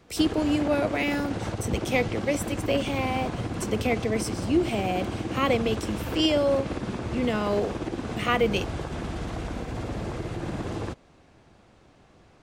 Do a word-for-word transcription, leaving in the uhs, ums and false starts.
people you were around, to the characteristics they had, to the characteristics you had, how they make you feel, you know, how did it